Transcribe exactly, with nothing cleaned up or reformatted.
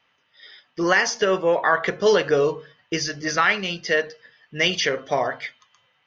The Lastovo Archipelago is a designated nature park.